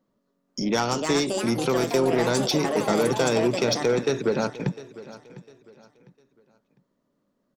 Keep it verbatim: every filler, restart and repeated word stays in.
Iragazi, litro bete ur erantsi eta bertan eduki astebetez beratzen.